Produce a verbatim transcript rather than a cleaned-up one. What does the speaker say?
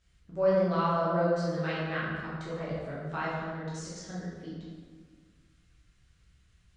Boiling lava rose in the mighty mountaintop to a height of from five hundred to six hundred feet.